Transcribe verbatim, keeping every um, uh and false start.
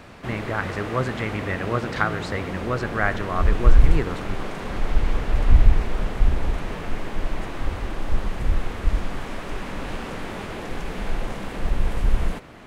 name guys. It wasn't Jamie Benn. It wasn't Tyler Sagan. It wasn't Radulov. It wasn't any of those people.